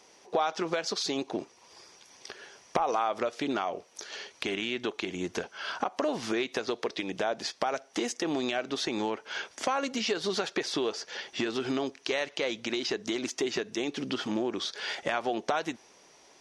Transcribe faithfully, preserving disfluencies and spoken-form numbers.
quatro, verso cinco. Palavra final. Querido ou querida, aproveite as oportunidades para testemunhar do Senhor. Fale de Jesus às pessoas. Jesus não quer que a igreja dele esteja dentro dos muros. É a vontade